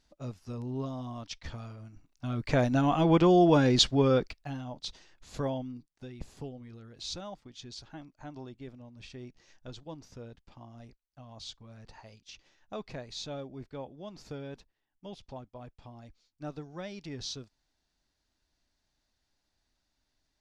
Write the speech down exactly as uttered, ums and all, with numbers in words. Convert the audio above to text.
of the large cone. Okay, now I would always work out from the formula itself, which is hand handily given on the sheet as one third pi r squared h. Okay, so we've got one third multiplied by pi. Now the radius of